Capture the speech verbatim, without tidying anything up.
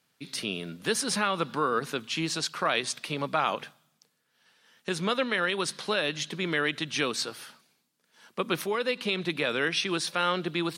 eighteen. This is how the birth of Jesus Christ came about. His mother Mary was pledged to be married to Joseph. But before they came together, she was found to be with